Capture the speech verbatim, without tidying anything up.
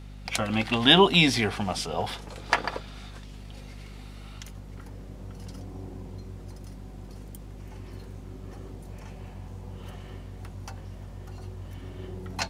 Try to make it a little easier for myself.